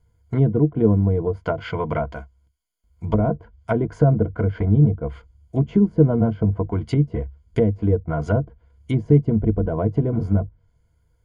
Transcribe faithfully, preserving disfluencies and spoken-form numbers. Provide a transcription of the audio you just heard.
Не друг ли он моего старшего брата? Брат, Александр Крашенинников, учился на нашем факультете пять лет назад и с этим преподавателем знаком.